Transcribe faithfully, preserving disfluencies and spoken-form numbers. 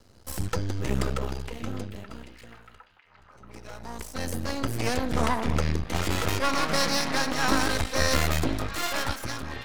Mejor que no te vayas. Olvidamos este infierno. Yo no quería engañarte.